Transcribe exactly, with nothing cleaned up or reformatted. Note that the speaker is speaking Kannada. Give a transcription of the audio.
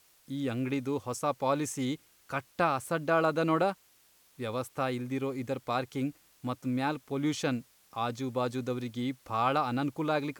ಈ ಅಂಗ್ಡಿದು ಹೊಸಾ ಪಾಲಿಸಿ ಕಟ್ಟ ಅಸಡ್ಡಾಳ್ ಅದ ನೋಡ. ವ್ಯವಸ್ಥಾ ಇಲ್ದಿರೋ ಇದರ್ ಪಾರ್ಕಿಂಗ್ ಮತ್ ಮ್ಯಾಲ್ ಪೊಲ್ಯೂಷನ್ ಆಜೂಬಾಜುದವ್ರಿಗಿ ಭಾಳ ಅನನ್ಕೂಲ ಆಗ್ಲಿಕ್